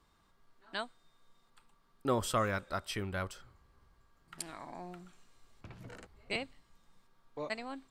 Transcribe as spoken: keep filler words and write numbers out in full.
No? No, sorry, I, I tuned out. No. Gabe? What? Anyone?